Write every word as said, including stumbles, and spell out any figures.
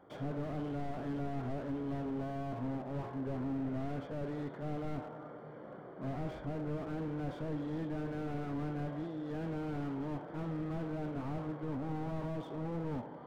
أشهد أن لا إله إلا الله وحده لا شريك له وأشهد أن سيدنا ونبينا محمدا عبده ورسوله